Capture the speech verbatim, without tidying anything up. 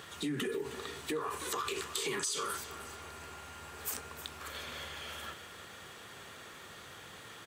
You do. You're a fucking cancer.